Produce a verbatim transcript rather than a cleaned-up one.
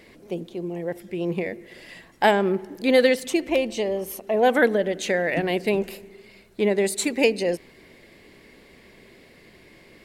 Thank you, Myra, for being here. Um, you know, there's two pages. I love her literature, and I think, you know, there's two pages